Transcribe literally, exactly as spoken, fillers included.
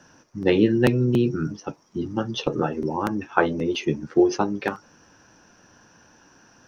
你拎呢五十二蚊出嚟玩係你全副身家